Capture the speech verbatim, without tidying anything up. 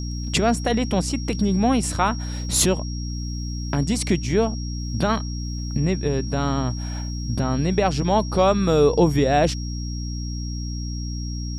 Tu vas installer ton site, techniquement, il sera sur un disque dur d'un, euh, d'un, d'un hébergement comme euh, O V H.